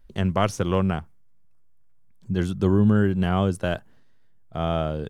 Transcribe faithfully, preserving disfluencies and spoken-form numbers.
and Barcelona. There's the rumor now is that uh,